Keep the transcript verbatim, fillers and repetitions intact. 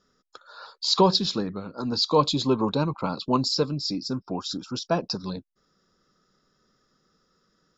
Scottish Labour and the Scottish Liberal Democrats won seven seats and four seats respectively.